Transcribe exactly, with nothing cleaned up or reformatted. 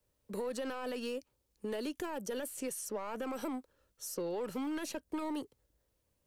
भोजनालये नलिकाजलस्य स्वादमहं सोढुं न शक्नोमि।